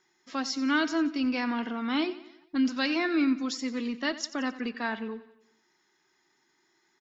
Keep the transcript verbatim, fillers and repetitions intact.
professionals en tinguem el remei, ens veiem impossibilitats per aplicar-lo.